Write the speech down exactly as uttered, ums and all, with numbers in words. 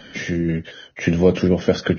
Tu, tu te vois toujours faire ce que